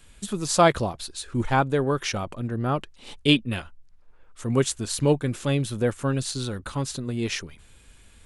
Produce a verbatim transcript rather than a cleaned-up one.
These were the Cyclopses, who had their workshop under Mount Aetna, from which the smoke and flames of their furnaces are constantly issuing.